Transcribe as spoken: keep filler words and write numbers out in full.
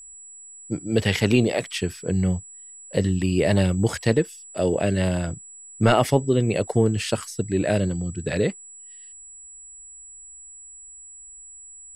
متى يخليني أكتشف أنه اللي أنا مختلف أو أنا ما أفضل أني أكون الشخص اللي الآن أنا موجود عليه.